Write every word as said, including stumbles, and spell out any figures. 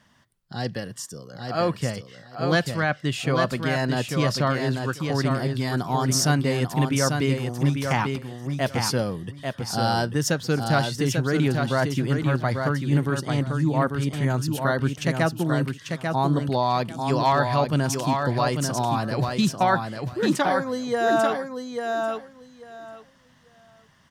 I bet it's still there. Okay. Still there. okay, let's wrap this show let's up again. Uh, T S R again. is uh, recording T S R again is on Sunday. It's going to be our big recap episode. episode. Uh, this episode of Tashi uh, Station Radio is brought to you in part by Her Universe and you, our Patreon subscribers. Check out the link on the blog. You are helping us keep the lights on. We are entirely...